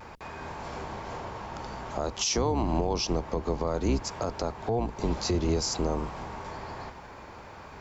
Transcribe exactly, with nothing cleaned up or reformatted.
О чем можно поговорить о таком интересном?